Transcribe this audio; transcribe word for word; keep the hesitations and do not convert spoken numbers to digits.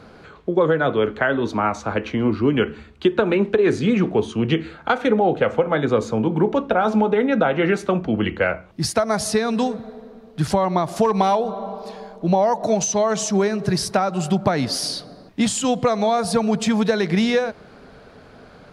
O governador Carlos Massa Ratinho Júnior, que também preside o COSUD, afirmou que a formalização do grupo traz modernidade à gestão pública. Está nascendo, de forma formal, o maior consórcio entre estados do país. Isso para nós é um motivo de alegria.